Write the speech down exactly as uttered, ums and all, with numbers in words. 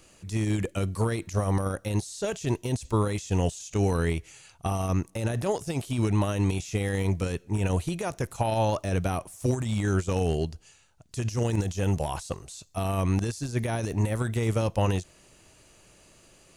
dude, a great drummer, and such an inspirational story. Um, and I don't think he would mind me sharing, but, you know, he got the call at about forty years old to join the Gin Blossoms. Um, this is a guy that never gave up on his